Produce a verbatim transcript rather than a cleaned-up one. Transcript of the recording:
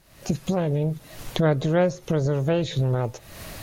Planning to address preservation matters.